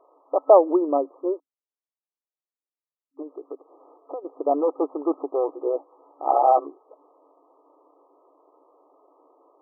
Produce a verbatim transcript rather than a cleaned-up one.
That's how we might see. But thanks to them, they'll play some good football today. Um,